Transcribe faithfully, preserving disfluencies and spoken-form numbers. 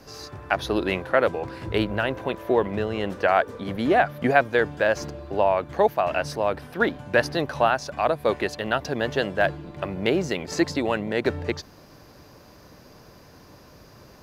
It's absolutely incredible. A nine point four million dot E V F. You have their best log profile, S log three. Best in class autofocus, and not to mention that amazing sixty-one megapixel